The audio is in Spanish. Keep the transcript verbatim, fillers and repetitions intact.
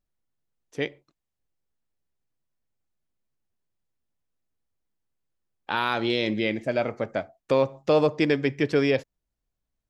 Sí. Ah, bien, bien, esa es la respuesta. Todos, todos tienen veintiocho días.